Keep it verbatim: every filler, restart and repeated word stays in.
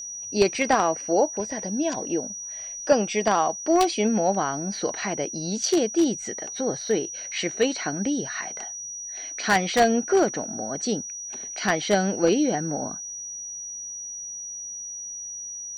也知道佛菩萨的妙用，更知道波旬魔王所派的一切弟子的作祟是非常厉害的，产生各种魔境，产生违缘魔。